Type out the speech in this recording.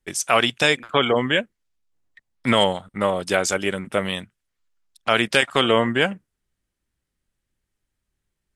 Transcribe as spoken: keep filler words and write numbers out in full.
Pues ahorita de Colombia, no, no, ya salieron también. Ahorita de Colombia,